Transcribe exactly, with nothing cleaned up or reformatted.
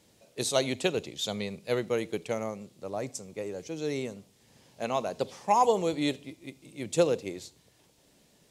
It's like utilities. I mean, everybody could turn on the lights and get electricity and, and all that. The problem with u utilities